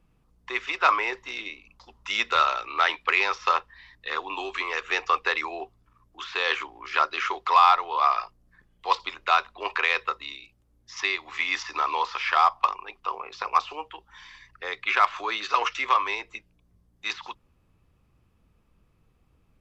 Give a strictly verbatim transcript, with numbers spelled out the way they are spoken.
devidamente discutida na imprensa. É, o Novo, em evento anterior, o Sérgio já deixou claro a possibilidade concreta de ser o vice na nossa chapa, né? Então esse é um assunto é, que já foi exaustivamente discutido.